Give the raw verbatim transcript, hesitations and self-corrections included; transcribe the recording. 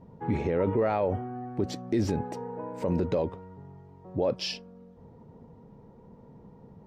You hear a growl, which isn't from the dog. Watch.